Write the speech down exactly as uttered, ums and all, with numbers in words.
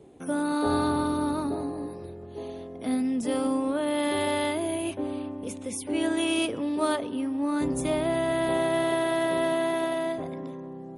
Gone and away. Is this really what you wanted?